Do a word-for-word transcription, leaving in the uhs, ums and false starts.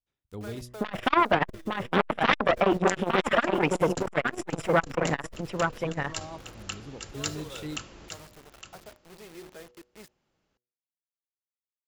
The waste. My father, my father, at age when he was hungry, interrupting her, interrupting her. Pyramid shape.